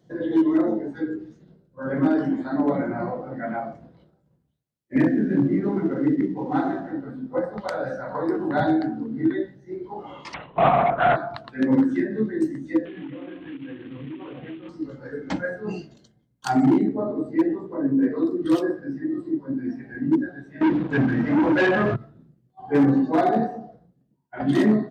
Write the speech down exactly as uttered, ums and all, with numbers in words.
el nuevo, que es el problema del gusano ganador del ganado. En este sentido, me permite informarles que el presupuesto para desarrollo rural en el dos mil veinticinco de novecientos veintisiete millones treinta y dos mil novecientos cincuenta y ocho pesos a mil cuatrocientos cuarenta y dos millones trescientos cincuenta y siete mil setecientos setenta y cinco pesos, de los cuales al menos